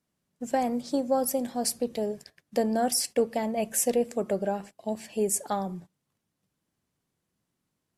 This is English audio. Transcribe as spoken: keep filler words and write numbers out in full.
When he was in hospital, the nurse took an X-ray photograph of his arm.